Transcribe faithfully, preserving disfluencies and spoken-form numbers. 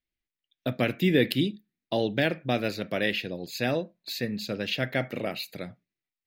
A partir d'aquí, Albert va desaparèixer del cel sense deixar cap rastre.